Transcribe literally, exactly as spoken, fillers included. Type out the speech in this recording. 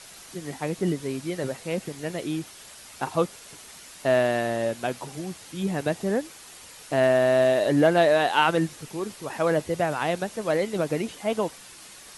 ان الحاجات اللي زي دي انا بخاف ان انا ايه احط آه مجهود فيها مثلا، آه اللي انا اعمل في كورس واحاول اتابع معاه مثلا، ولا اني ما جاليش حاجه